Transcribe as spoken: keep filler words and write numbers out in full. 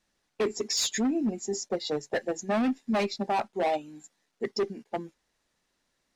It's extremely suspicious that there's no information about brains that didn't come